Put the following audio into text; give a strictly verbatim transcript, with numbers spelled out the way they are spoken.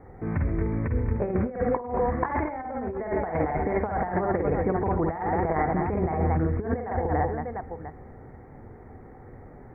El IEPCO ha creado medidas para el acceso a cargos de elección popular que garanticen la inclusión de la población.